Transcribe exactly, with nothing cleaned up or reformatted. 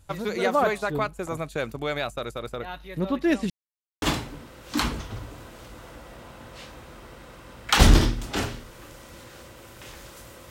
Ja, ja w twojej zakładce zaznaczyłem, to byłem ja, sorry, sorry, sorry. Ja no to ty jesteś.